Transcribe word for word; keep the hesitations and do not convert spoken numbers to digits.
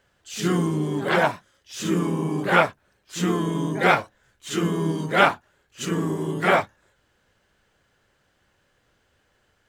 죽어라 죽어라 죽어라 죽어라 죽어라